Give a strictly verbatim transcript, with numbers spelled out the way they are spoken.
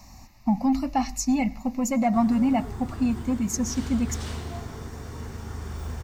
En contrepartie, elle proposait d'abandonner la propriété des sociétés d'exploitation.